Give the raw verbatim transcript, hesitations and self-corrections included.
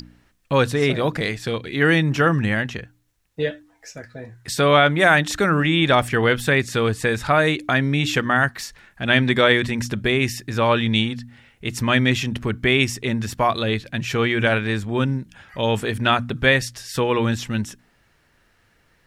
Oh, it's eight. So, okay, so you're in Germany, aren't you? Yeah, exactly. So, um, yeah, I'm just going to read off your website. So it says, "Hi, I'm Misha Marks, and I'm the guy who thinks the bass is all you need. It's my mission to put bass in the spotlight and show you that it is one of, if not the best, solo instruments